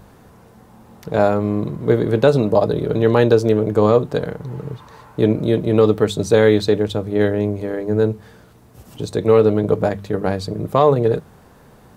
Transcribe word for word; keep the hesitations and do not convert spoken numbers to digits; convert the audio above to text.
Um, if, if it doesn't bother you, and your mind doesn't even go out there, you, you, you know the person's there, you say to yourself, hearing, hearing, and then just ignore them and go back to your rising and falling in it.